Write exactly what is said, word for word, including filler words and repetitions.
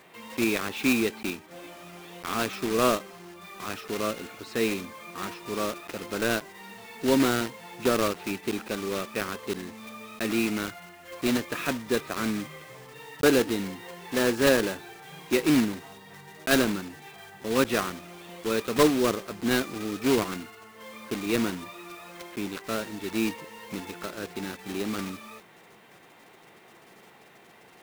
في عشية عاشوراء، عاشوراء الحسين، عاشوراء كربلاء، وما جرى في تلك الواقعة الأليمة، لنتحدث عن بلد لا زال يئن ألما ووجعا ويتضور أبناؤه جوعا في اليمن. في لقاء جديد من لقاءاتنا في اليمن.